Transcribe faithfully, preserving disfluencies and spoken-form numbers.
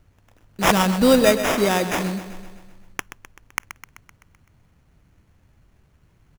Zã do le tsia dzi.